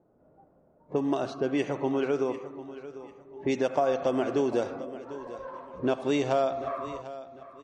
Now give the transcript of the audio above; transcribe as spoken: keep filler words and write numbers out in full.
ثم أستبيحكم العذر في دقائق معدودة نقضيها